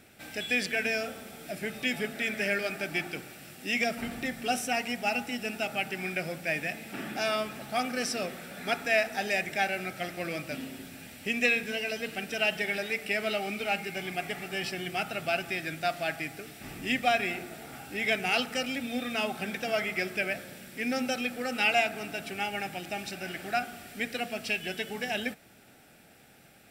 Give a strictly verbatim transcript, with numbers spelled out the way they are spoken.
Chhattisgarh fifty fifty ಅಂತ ಹೇಳುವಂಥದ್ದಿತ್ತು. ಈಗ fifty plus ಆಗಿ ಭಾರತೀಯ ಜನತಾ ಪಾರ್ಟಿ ಮುಂದೆ ಹೋಗ್ತಾ ಇದೆ. ಕಾಂಗ್ರೆಸ್ಸು ಮತ್ತೆ ಅಲ್ಲಿ ಅಧಿಕಾರವನ್ನು ಕಳ್ಕೊಳ್ಳುವಂಥದ್ದು. ಹಿಂದಿನ ದಿನಗಳಲ್ಲಿ ಪಂಚರಾಜ್ಯಗಳಲ್ಲಿ ಕೇವಲ ಒಂದು ರಾಜ್ಯದಲ್ಲಿ ಮಧ್ಯಪ್ರದೇಶದಲ್ಲಿ ಮಾತ್ರ ಭಾರತೀಯ ಜನತಾ ಪಾರ್ಟಿ ಇತ್ತು. ಈ ಬಾರಿ ಈಗ ನಾಲ್ಕರಲ್ಲಿ ಮೂರು ನಾವು ಖಂಡಿತವಾಗಿ ಗೆಲ್ತೇವೆ. ಇನ್ನೊಂದರಲ್ಲಿ ಕೂಡ ನಾಳೆ ಆಗುವಂಥ ಚುನಾವಣಾ ಫಲಿತಾಂಶದಲ್ಲಿ ಕೂಡ ಮಿತ್ರ ಪಕ್ಷದ ಜೊತೆ ಕೂಡ ಅಲ್ಲಿ